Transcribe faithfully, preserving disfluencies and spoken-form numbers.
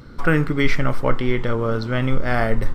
After incubation of forty-eight hours, when you add